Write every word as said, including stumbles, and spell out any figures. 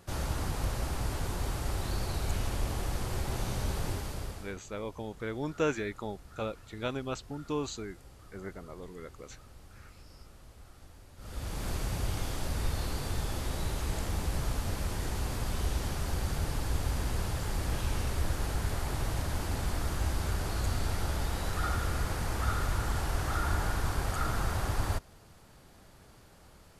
Les hago como preguntas y ahí como cada, quien gane más puntos eh, es el ganador de la clase.